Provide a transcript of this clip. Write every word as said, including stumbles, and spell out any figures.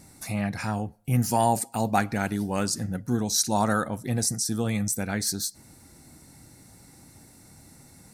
and how involved al-Baghdadi was in the brutal slaughter of innocent civilians that ISIS